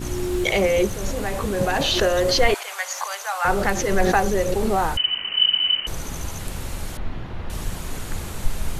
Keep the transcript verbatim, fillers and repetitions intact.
É, então você vai comer bastante. Aí tem mais coisa lá, no caso você vai fazer por lá.